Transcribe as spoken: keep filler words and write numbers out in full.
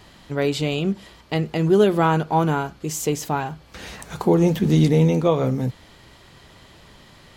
regime, and, and will Iran honour this ceasefire? According to the Iranian government,